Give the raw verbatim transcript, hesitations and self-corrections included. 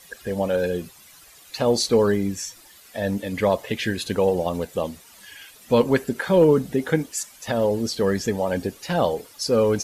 They want to tell stories and, and draw pictures to go along with them. But with the code, they couldn't tell the stories they wanted to tell. So